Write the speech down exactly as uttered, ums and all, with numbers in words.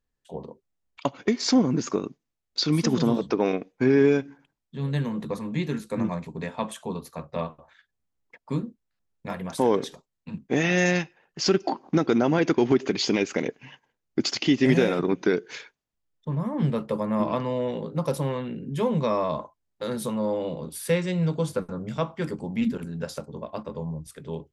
コード。あ、え、そうなんですか。それ見たことなかったかも。へえ。ジョン・レノンとか、そのビートルズかなんかの曲でハープシコードを使った曲がありました、はい、確か。うん、ええー、それ、なんか名前とか覚えてたりしてないですかね。ちょっと聞いてみたいなと思って。えー、そうなんだったかな、うん、あの、なんかその、ジョンが、その、生前に残した未発表曲をビートルズで出したことがあったと思うんですけど、